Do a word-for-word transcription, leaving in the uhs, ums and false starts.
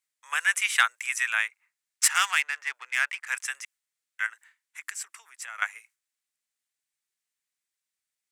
मन जी शांतीअ जे लाइ छह महीननि जे बुनियादी ख़र्चनि जी करणु हिकु सुठो वीचारु आहे।